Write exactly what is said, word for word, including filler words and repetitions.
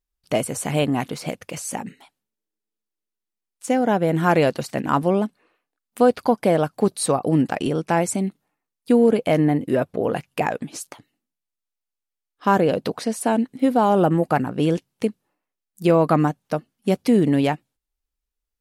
yhteisessä hengähdyshetkessämme. Seuraavien harjoitusten avulla voit kokeilla kutsua unta iltaisin juuri ennen yöpuulle käymistä. Harjoituksessa on hyvä olla mukana viltti, joogamatto ja tyynyjä,